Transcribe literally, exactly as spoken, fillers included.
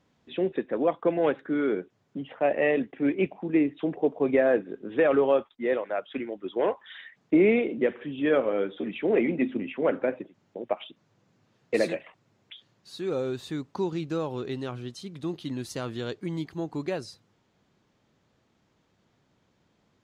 question, c'est de savoir comment est-ce que Israël peut écouler son propre gaz vers l'Europe qui, elle, en a absolument besoin. Et il y a plusieurs euh, solutions, et une des solutions, elle passe effectivement par Chypre et la Grèce. Ce, euh, ce corridor énergétique, donc, il ne servirait uniquement qu'au gaz ?